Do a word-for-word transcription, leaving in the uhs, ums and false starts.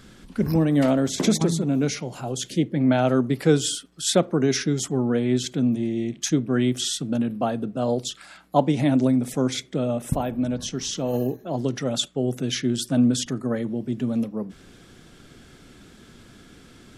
Good morning, Your Honors. Just as an initial housekeeping matter, because separate issues were raised in the two briefs submitted by the Belts, I'll be handling the first uh, five minutes or so. I'll address both issues. Then Mister Gray will be doing the rebuttal.